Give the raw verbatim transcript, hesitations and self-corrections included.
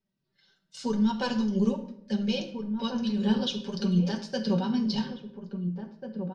Formar part d'un grup també pot millorar les oportunitats de trobar menjar.